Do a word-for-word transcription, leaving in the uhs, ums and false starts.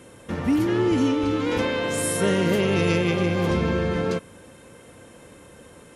Be safe.